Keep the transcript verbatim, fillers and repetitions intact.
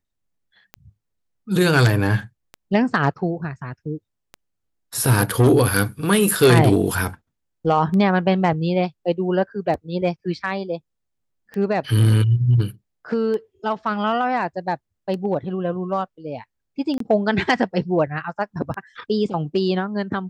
เรื่องอะไรนะเรื่องสาธุค่ะสาธุสาธุอะครับไม่เคใช่ยดูครับเหรอเนี่ยมันเป็นแบบนี้เลยไปดูแล้วคือแบบนี้เลยคือใช่เลยคือแบบอืมคือเราฟังแล้วเราอยากจะแบบไปบวชให้รู้แล้วรู้รอดไปเลยอะที่จริงคงก็น่าจะไปบวชนะเอาสักแบบว่าปีสองปีเนาะเงินทำ